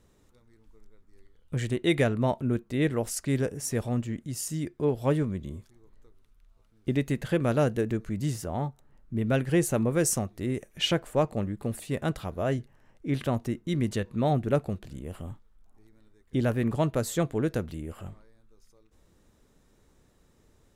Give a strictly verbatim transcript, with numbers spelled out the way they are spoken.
Je l'ai également noté lorsqu'il s'est rendu ici au Royaume-Uni. Il était très malade depuis dix ans, mais malgré sa mauvaise santé, chaque fois qu'on lui confiait un travail, il tentait immédiatement de l'accomplir. Il avait une grande passion pour le tabligh.